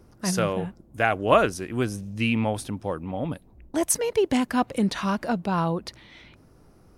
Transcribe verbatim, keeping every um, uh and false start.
I so love that. that was, it was the most important moment. Let's maybe back up and talk about